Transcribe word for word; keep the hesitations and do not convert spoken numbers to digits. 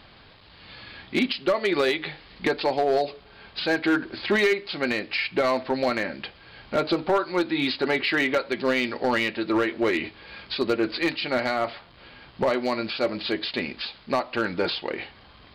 Each dummy leg gets a hole centered three eighths of an inch down from one end. Now it's important with these to make sure you got the grain oriented the right way, so that it's inch and a half by one and seven sixteenths, not turned this way.